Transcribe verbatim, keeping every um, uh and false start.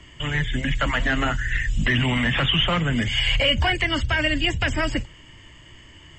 En esta mañana de lunes, a sus órdenes. Eh, cuéntenos, padre, el día pasado se